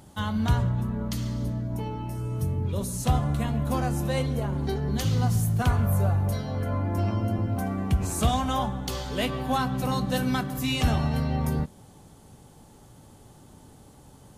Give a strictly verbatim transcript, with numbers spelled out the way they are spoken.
Mamma, lo so che è ancora sveglia nella stanza. Sono le quattro del mattino.